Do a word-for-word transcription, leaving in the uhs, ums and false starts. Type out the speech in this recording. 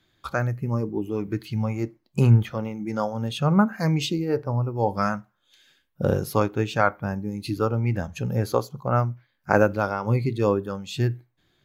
باختن تیمای بزرگ به تیمای این چنین بی‌نام من همیشه یه احتمال واقعا سایت‌های شرط بندی و این چیزا رو میدم، چون احساس میکنم عدد رقمایی که جابجا میشه